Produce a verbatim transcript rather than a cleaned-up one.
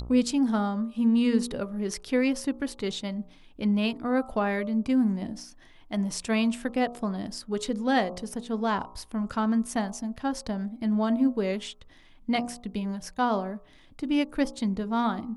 Reaching home, he mused over his curious superstition, innate or acquired in doing this, and the strange forgetfulness which had led to such a lapse from common sense and custom in one who wished, next to being a scholar, to be a Christian divine.